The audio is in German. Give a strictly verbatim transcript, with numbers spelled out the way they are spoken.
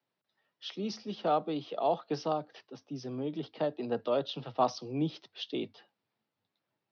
Schließlich habe ich auch gesagt, dass diese Möglichkeit in der deutschen Verfassung nicht besteht.